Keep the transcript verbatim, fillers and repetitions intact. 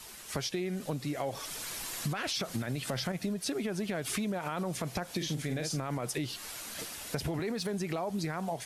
verstehen und die auch wahrscheinlich, nein, nicht wahrscheinlich, die mit ziemlicher Sicherheit viel mehr Ahnung von taktischen Finessen haben als ich. Das Problem ist, wenn sie glauben, sie haben auch